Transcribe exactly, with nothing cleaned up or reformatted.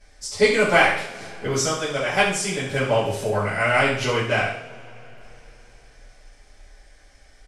was taken aback. It was something that I hadn't seen in pinball before, and I enjoyed that.